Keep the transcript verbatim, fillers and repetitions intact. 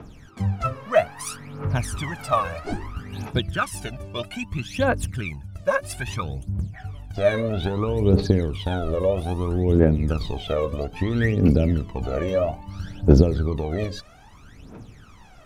Rex has to retire. But Justin will keep his shirts clean, that's for sure. Chcę zelo vesel, sem zelo zadovoljen, da so se odločili, da mi podarijo za zgodovinski